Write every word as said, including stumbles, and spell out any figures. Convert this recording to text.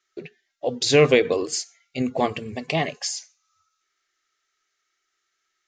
observables in quantum mechanics.